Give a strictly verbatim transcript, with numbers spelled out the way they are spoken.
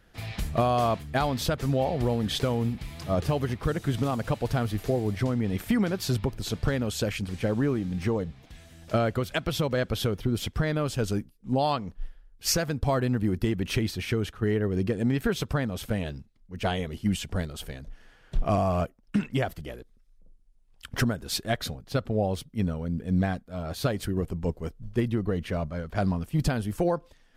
Uh, Alan Sepinwall, Rolling Stone uh, television critic, who's been on a couple times before, will join me in a few minutes. His book, The Sopranos Sessions, which I really enjoyed. Uh, it goes episode by episode through The Sopranos, has a long seven-part interview with David Chase, the show's creator, where they get, I mean, if you're a Sopranos fan, which I am, a huge Sopranos fan, uh, you have to get it. Tremendous. Excellent. Sepinwall's, you know, and, and Matt uh, Seitz, we wrote the book with, they do a great job. I've had them on a few times before.